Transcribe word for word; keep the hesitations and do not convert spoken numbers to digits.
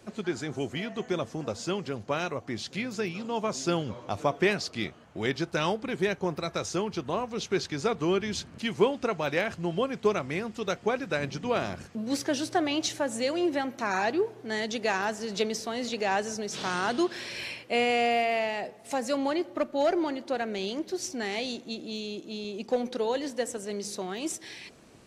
Desenvolvido pela Fundação de Amparo à Pesquisa e Inovação, a FAPESC. O edital prevê a contratação de novos pesquisadores que vão trabalhar no monitoramento da qualidade do ar. Busca justamente fazer o inventário, né, de gases, de emissões de gases no estado, é, fazer o moni- propor monitoramentos, né, e, e, e, e controles dessas emissões.